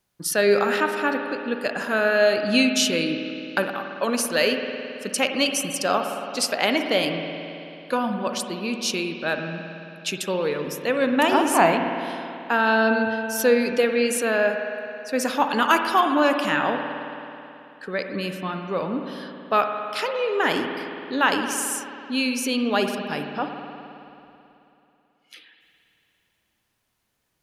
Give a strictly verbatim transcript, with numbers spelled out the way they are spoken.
So I have had a quick look at her YouTube, and honestly, for techniques and stuff, just for anything, go and watch the YouTube um, tutorials. They were amazing. Okay. Um, so there is a, so there's a hot, now I can't work out, correct me if I'm wrong, but can you make lace using wafer paper?